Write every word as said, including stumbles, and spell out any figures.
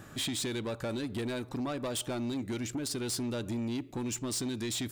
İçişleri Bakanı, Genelkurmay Başkanı'nın görüşme sırasında dinleyip konuşmasını deşifre